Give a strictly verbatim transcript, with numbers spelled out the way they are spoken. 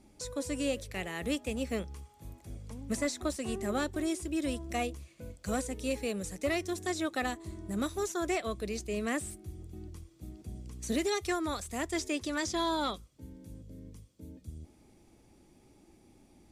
小杉駅から歩いてにふん、武蔵小杉タワープレイスビルいっかい、川崎 エフエム サテライトスタジオから生放送でお送りしています。それでは今日もスタートしていきましょう。